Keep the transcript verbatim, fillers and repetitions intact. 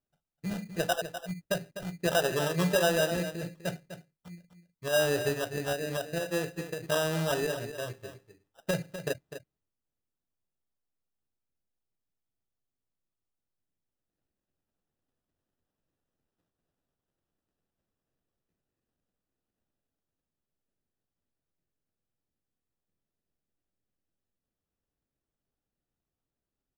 Fíjate, como nunca la había visto, ya imagínate si estaba en una vida entonces.